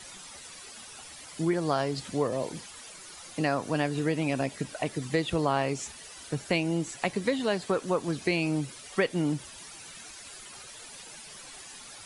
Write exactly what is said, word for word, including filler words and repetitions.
realized world. You know, when I was reading it, I could I could visualize the things. I could visualize what, what was being written